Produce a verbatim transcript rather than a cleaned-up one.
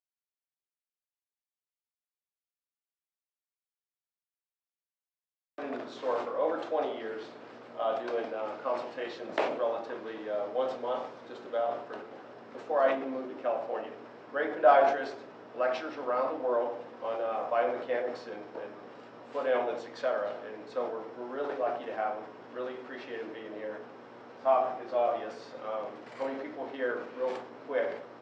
In the store for over twenty years, uh, doing uh, consultations relatively uh, once a month, just about, for, before I even moved to California. Great podiatrist, lectures around the world on uh, biomechanics and, and foot ailments, et cetera. And so we're, we're really lucky to have him. Really appreciate him being here. The topic is obvious. Um, how many people here, real quick,